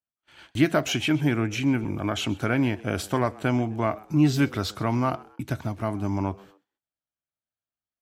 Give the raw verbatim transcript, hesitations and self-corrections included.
Dieta przeciętnej rodziny na naszym terenie sto lat temu była niezwykle skromna i tak naprawdę monotonna.